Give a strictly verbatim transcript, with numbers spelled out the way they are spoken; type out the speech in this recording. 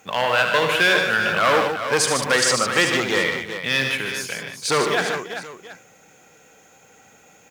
all that bullshit, or no? No, this one's based on a video game. Interesting. So, yeah. So, yeah.